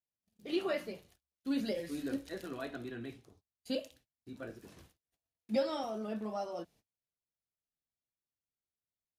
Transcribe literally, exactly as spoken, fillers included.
Elijo este. Twizzlers. Twizzlers. Eso lo hay también en México. ¿Sí? Sí, parece que sí. Yo no lo he probado.